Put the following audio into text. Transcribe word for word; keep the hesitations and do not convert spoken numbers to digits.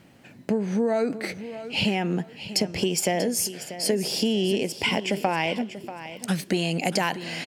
broke him to pieces. So he is petrified of being a dad.